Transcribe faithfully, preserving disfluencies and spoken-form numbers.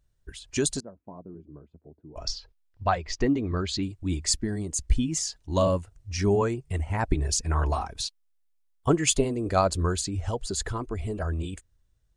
just as our Father is merciful to us. By extending mercy, we experience peace, love, joy, and happiness in our lives. Understanding God's mercy helps us comprehend our need